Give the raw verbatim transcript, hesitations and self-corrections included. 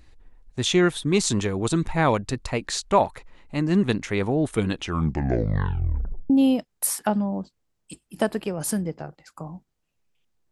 The sheriff's messenger was empowered to take stock and inventory of all furniture and belongings. にあのいた時は住んでたんですか?